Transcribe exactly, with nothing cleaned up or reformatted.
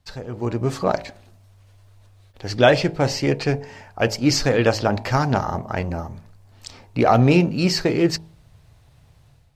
Israel wurde befreit. Das Gleiche passierte, als Israel das Land Kanaan einnahm. Die Armeen Israels